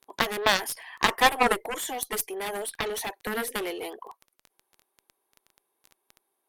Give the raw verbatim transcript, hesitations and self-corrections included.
además a cargo de cursos destinados a los actores del elenco.